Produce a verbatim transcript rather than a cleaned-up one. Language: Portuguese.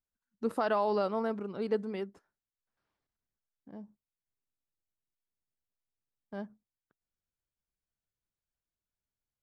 Do Farol lá, não lembro, Ilha do Medo. É, é.